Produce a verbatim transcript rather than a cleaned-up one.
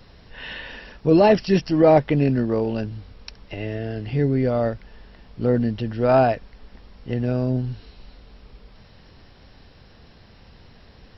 Well, life's just a rocking and a rolling, and here we are learning to drive, you know.